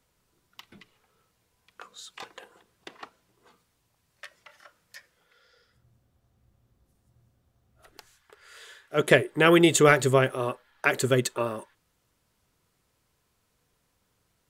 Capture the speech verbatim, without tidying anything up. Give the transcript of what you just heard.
Split down. Okay, now we need to activate our activate our